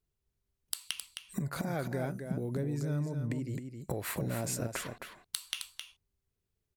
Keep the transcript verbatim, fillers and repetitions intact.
Nkaaga bw'ogabizaamu bbiri ofuna asatu.